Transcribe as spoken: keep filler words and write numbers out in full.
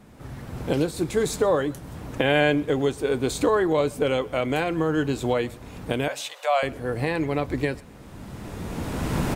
And this is a true story. And it was uh, the story was that a, a man murdered his wife, and as she died, her hand went up against